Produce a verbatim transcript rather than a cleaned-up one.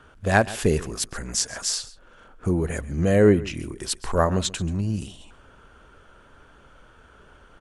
That faithless princess who would have married you is promised to me.